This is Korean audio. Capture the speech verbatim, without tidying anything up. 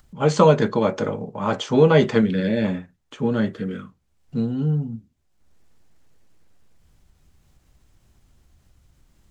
활성화될 것 같더라고. 아, 좋은 아이템이네. 좋은 아이템이야. 음,